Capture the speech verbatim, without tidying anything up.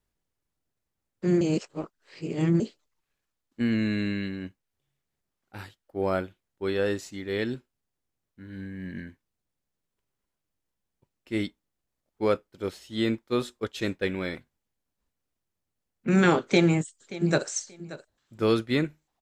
Mejor firme. Mm, ay, ¿cuál? Voy a decir él. Mm, ok, cuatrocientos ochenta y nueve. No, tienes dos. ¿Dos bien?